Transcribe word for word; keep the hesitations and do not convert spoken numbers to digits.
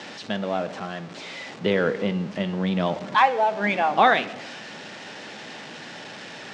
spend a lot of time there in, in Reno. I love Reno. All right.